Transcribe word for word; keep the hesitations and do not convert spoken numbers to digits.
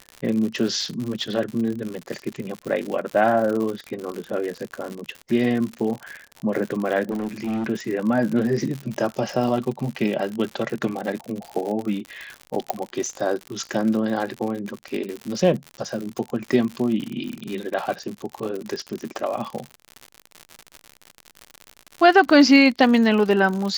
en muchos, muchos álbumes de metal que tenía por ahí guardados, que no los había sacado en mucho tiempo, como retomar algunos libros y demás. No sé si te ha pasado algo como que has vuelto a retomar algún hobby o como que estás buscando en algo en lo que, no sé, pasar un poco el tiempo y, y relajarse un poco después del trabajo. Puedo coincidir también en lo de la música.